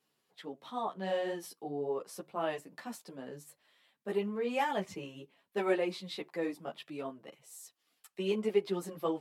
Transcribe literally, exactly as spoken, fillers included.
actual partners or suppliers and customers. But in reality, the relationship goes much beyond this. The individuals involved